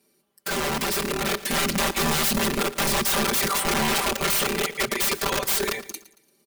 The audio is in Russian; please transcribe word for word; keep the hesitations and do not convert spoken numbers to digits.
Коломбо занимает твердую и неизменную позицию на всех форумах в отношении этой ситуации.